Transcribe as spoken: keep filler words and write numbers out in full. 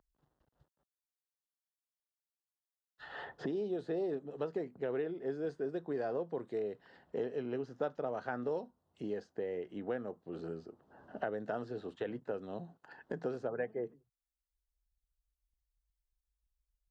Sí, yo sé, más que Gabriel es de, es de cuidado porque él, él le gusta estar trabajando y este y bueno, pues es- aventándose sus chelitas, ¿no? Entonces habría que